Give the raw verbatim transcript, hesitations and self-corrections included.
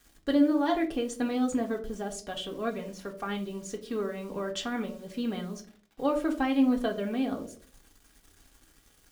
But in the latter case, the males never possess special organs for finding, securing, or charming the females, or for fighting with other males.